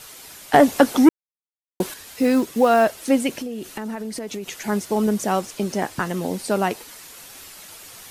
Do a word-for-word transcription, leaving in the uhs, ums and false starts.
a, a group of people who were physically um, having surgery to transform themselves into animals. So like